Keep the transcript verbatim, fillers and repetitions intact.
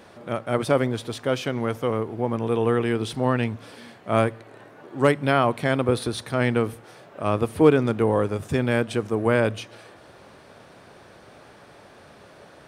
Uh, I was having this discussion with a woman a little earlier this morning. Uh, right now, cannabis is kind of uh, the foot in the door, the thin edge of the wedge.